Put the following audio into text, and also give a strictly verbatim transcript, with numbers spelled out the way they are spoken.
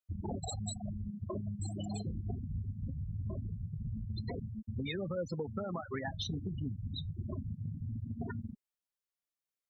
The irreversible thermite reaction begins.